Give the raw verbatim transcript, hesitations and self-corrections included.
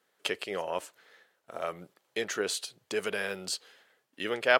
kicking off, um, interest, dividends, even capital